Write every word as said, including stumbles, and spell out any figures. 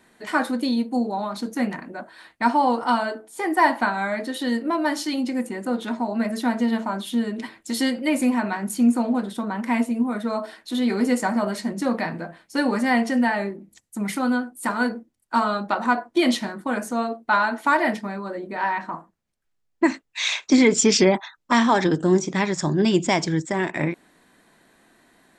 踏出第一步往往是最难的。然后呃，现在反而就是慢慢适应这个节奏之后，我每次去完健身房，就是其实内心还蛮轻松，或者说蛮开心，或者说就是有一些小小的成就感的。所以我现在正在怎么说呢？想要呃把它变成，或者说把它发展成为我的一个爱好。就是其实爱好这个东西，它是从内在就是自然而